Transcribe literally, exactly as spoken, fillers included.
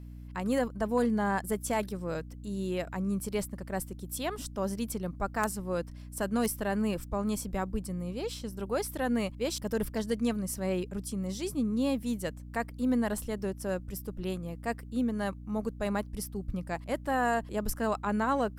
Они довольно затягивают, и они интересны как раз-таки тем, что зрителям показывают, с одной стороны, вполне себе обыденные вещи, с другой стороны, вещи, которые в каждодневной своей рутинной жизни не видят, как именно расследуется преступление, как именно могут поймать преступника. Это, я бы сказала, аналог